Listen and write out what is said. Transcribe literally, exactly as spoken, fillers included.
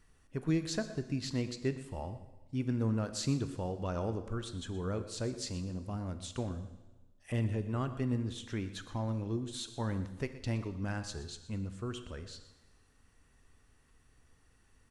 If we accept that these snakes did fall, even though not seen to fall by all the persons who were out sightseeing in a violent storm, and had not been in the streets crawling loose or in thick tangled masses in the first place,